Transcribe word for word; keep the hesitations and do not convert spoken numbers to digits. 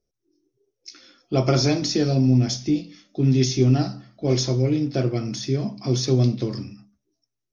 La presència del monestir condicionà qualsevol intervenció al seu entorn.